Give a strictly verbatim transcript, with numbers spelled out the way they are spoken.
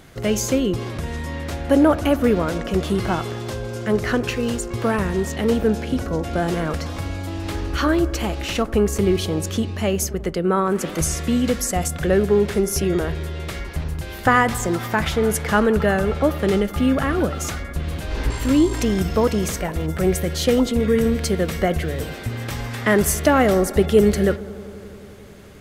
They see. But not everyone can keep up, and countries, brands, and even people burn out. High-tech shopping solutions keep pace with the demands of the speed-obsessed global consumer. Fads and fashions come and go, often in a few hours. three D body scanning brings the changing room to the bedroom, and styles begin to look